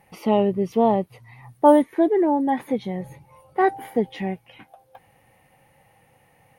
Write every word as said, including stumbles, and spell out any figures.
So these words, but with subliminal messages, that's the trick.